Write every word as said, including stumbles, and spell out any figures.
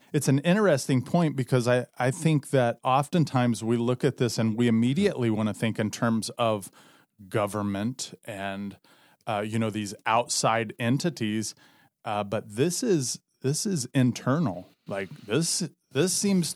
It's an interesting point because I, I think that oftentimes we look at this and we immediately want to think in terms of government and, uh, you know, these outside entities. Uh, but this is this is internal. Like this this seems